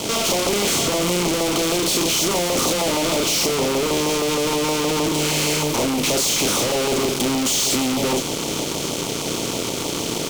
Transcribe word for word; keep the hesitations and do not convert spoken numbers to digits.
فرستم واقع تکرار خواهد شد. آن کس که خواب دوستی با